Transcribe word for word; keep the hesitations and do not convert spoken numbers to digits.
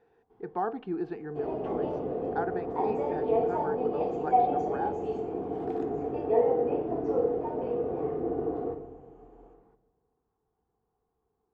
If barbecue isn't your meal of choice, Outer Banks Eats has you covered with a selection of wraps,